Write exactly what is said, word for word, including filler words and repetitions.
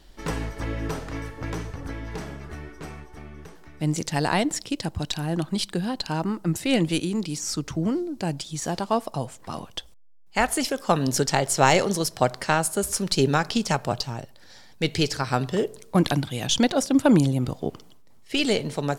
Wenn Sie Teil eins Kita-Portal noch nicht gehört haben, empfehlen wir Ihnen, dies zu tun, da dieser darauf aufbaut. Herzlich willkommen zu Teil zwei unseres Podcastes zum Thema Kita-Portal mit Petra Hampel und Andrea Schmidt aus dem Familienbüro. Viele Informationen